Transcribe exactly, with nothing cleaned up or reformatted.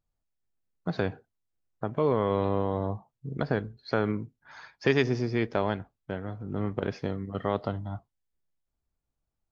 No sé, tampoco, no sé, o sea, sí, sí, sí, sí, sí, está bueno, pero no, no me parece muy roto ni nada.